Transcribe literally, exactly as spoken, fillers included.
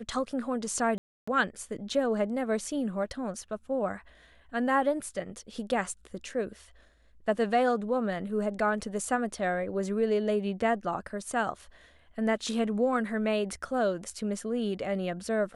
Tulkinghorn decided at once that Joe had never seen Hortense before, and that instant he guessed the truth, that the veiled woman who had gone to the cemetery was really Lady Dedlock herself, and that she had worn her maid's clothes to mislead any observer.